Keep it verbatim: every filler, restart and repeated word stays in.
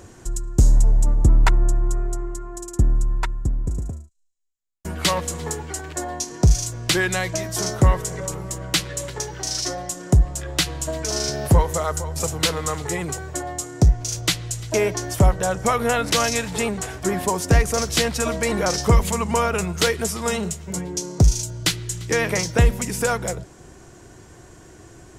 Better not get too comfortable. Four, five, supplemental, I'm gaining. Yeah, it's five dollars poker hunters, go and get a genie. Three, four stacks on a chinchilla beanie. Got a cup full of mud and a Drake and Celine. Yeah, can't think for yourself, gotta